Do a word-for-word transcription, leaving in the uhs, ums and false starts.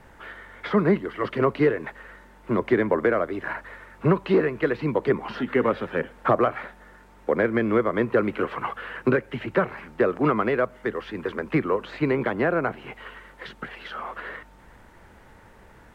Son ellos los que no quieren. No quieren volver a la vida. No quieren que les invoquemos. ¿Y qué vas a hacer? Hablar. Ponerme nuevamente al micrófono. Rectificar de alguna manera, pero sin desmentirlo, sin engañar a nadie. Es preciso.